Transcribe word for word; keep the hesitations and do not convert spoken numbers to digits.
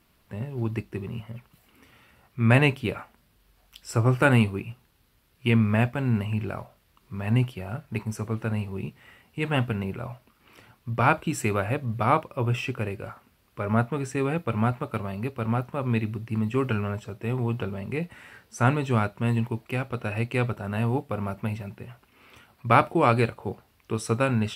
हैं वो दिखते भी नहीं हैं। मैंने किया, सफलता नहीं हुई, ये मैंपन नहीं लाओ। मैंने किया लेकिन सफलता नहीं हुई, ये मैंपन नहीं लाओ। बाप की सेवा है, बाप अवश्य करेगा। परमात्मा की सेवा है, परमात्मा करवाएंगे। परमात्मा अब मेरी बुद्धि में जो डलवाना चाहते हैं वो डलवाएंगे। सामने जो आत्मा है जिनको क्या पता है क्या बताना है वो परमात्मा ही जानते हैं। बाप को आगे रखो तो सदा निश्चय